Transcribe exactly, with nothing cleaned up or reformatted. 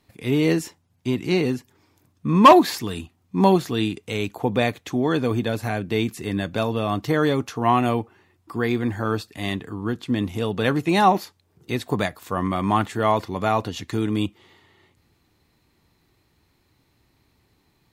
It is, it is mostly, mostly a Quebec tour, though he does have dates in uh, Belleville, Ontario, Toronto, Gravenhurst, and Richmond Hill. But everything else is Quebec, from uh, Montreal to Laval to Chicoutimi.